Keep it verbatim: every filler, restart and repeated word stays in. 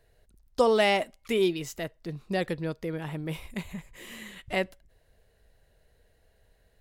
tolleen tiivistetty neljäkymmentä minuuttia myöhemmin. Et